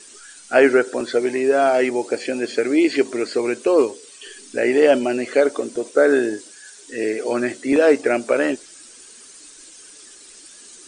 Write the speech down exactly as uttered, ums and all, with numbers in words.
Hay responsabilidad, hay vocación de servicio, pero sobre todo la idea es manejar con total eh, honestidad y transparencia